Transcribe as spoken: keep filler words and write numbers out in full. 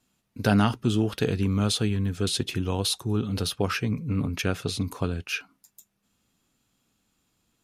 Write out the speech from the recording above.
Danach besuchte er die Mercer University Law School und das Washington und Jefferson College.